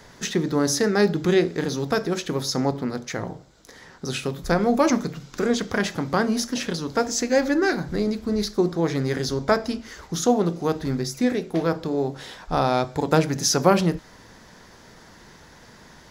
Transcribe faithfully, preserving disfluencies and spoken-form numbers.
ще ви донесе най-добри резултати още в самото начало. Защото това е много важно, като тръгнеш да правиш кампания, искаш резултати сега и веднага. Никой не иска отложени резултати, особено когато инвестира и когато а, продажбите са важни.